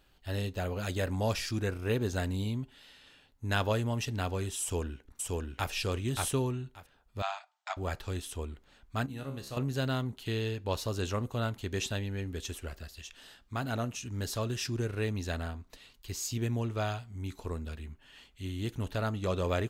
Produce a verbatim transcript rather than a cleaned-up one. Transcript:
یعنی در واقع اگر ما شور ر بزنیم نوای ما میشه نوای سل، سل، افشاری سل و ابوعطای سل. من اینا رو مثال میزنم که با ساز اجرا میکنم که بشنویم ببینیم به چه صورت هستش. من الان مثال شور ر میزنم که سی بمول و می کرون داریم. یک نکته هم یادآوری